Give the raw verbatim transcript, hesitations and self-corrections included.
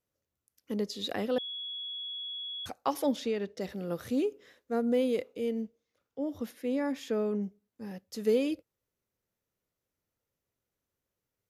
En dit is dus eigenlijk geavanceerde technologie, waarmee je in ongeveer zo'n uh, twee